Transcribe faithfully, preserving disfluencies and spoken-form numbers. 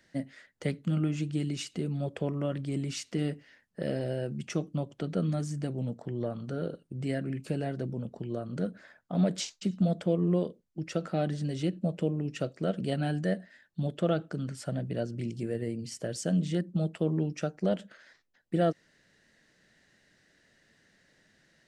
Teknoloji gelişti, motorlar gelişti. Ee, birçok noktada Nazi de bunu kullandı. Diğer ülkeler de bunu kullandı. Ama çift motorlu uçak haricinde jet motorlu uçaklar genelde motor hakkında sana biraz bilgi vereyim istersen. Jet motorlu uçaklar biraz